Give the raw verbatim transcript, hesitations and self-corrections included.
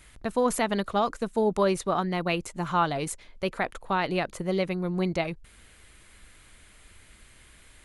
Before seven o'clock, the four boys were on their way to the Harlows. They crept quietly up to the living room window.